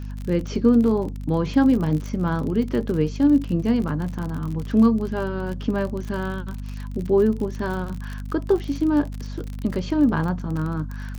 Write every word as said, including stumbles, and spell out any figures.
왜 지금도 뭐 시험이 많지만 우리 때도 왜 시험이 굉장히 많았잖아. 뭐 중간고사, 기말고사, 뭐 모의고사 끝도 없이 심할 수, 그러니까 시험이 많았잖아.